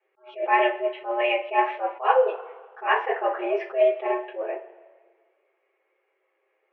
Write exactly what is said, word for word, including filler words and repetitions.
Хіба як не чули, як я Славомні, класика української літератури.